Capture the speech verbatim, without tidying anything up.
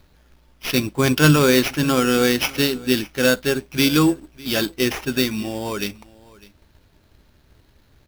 Se encuentra al oeste-noroeste del cráter Krylov y al este de Moore.